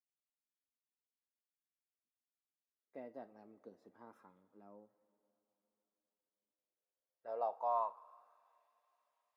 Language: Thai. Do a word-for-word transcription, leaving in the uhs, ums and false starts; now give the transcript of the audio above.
แกจัดงานมันเกิดสิบห้าครั้งแล้วแล้วเราก็